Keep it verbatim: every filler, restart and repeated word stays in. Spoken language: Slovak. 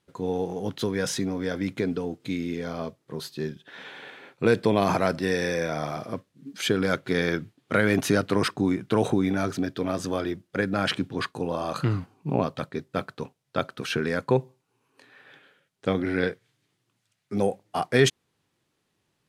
ako otcovia, synovia, víkendovky a proste leto na hrade a všelijaké prevencia trošku, trochu inak sme to nazvali, prednášky po školách, hmm. no a také, takto, takto všelijako. Takže, no a ešte